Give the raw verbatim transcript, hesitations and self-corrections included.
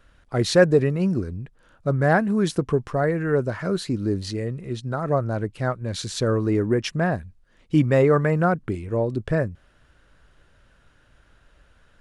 I said that in England, a man who is the proprietor of the house he lives in is not on that account necessarily a rich man. He may or may not be. It all depends.